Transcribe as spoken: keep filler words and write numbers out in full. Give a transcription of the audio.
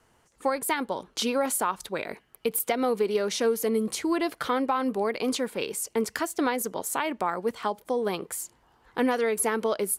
For example, Jira Software. Its demo video shows an intuitive Kanban board interface and customizable sidebar with helpful links. Another example is